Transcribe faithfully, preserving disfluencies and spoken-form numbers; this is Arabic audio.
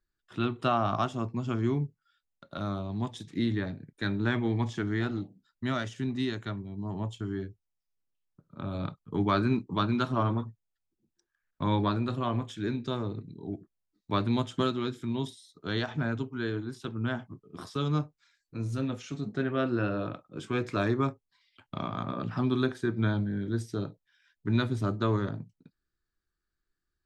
خلال بتاع عشرة اتناشر يوم. آه ماتش تقيل يعني، كان لعبوا ماتش الريال مية وعشرين دقيقة كاملة ماتش الريال. آه وبعدين وبعدين دخلوا على ماتش اه وبعدين دخلوا على ماتش الانتر، وبعدين ماتش بلد الوليد في النص ريحنا يا دوب، لسه بنريح خسرنا. نزلنا في الشوط التاني بقى ل- شوية لعيبة. آه الحمد لله كسبنا يعني، لسه بننافس على الدوري يعني.